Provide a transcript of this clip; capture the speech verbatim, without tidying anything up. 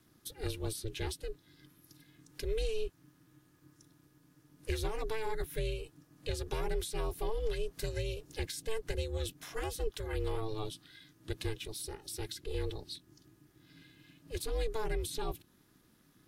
as was suggested. To me, his autobiography is about himself only to the extent that he was present during all those potential sex scandals. It's only about himself